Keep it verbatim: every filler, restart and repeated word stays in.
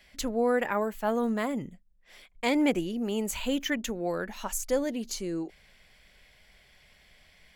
toward our fellow men. Enmity means hatred toward, hostility to,